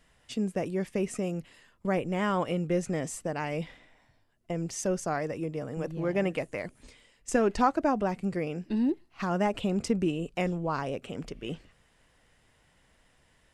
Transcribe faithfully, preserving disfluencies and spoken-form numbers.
that you're facing right now in business that I am so sorry that you're dealing with. Yes. We're going to get there. So talk about Black and Green, mm-hmm. how that came to be and why it came to be.